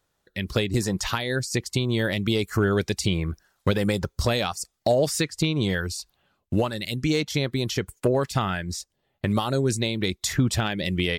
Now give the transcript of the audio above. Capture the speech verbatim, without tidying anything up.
and played his entire sixteen-year N B A career with the team, where they made the playoffs all sixteen years, won an N B A championship four times, and Manu was named a two-time N B A